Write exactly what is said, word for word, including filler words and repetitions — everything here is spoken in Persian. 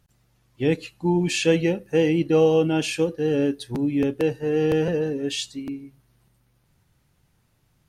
یک گوشه پیدا نشده توی بهشتی